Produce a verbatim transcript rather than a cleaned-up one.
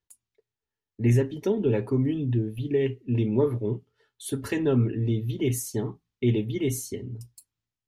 Les habitants de la commune de Villers-lès-Moivrons se prénomment les Villéciens et les Villéciennes.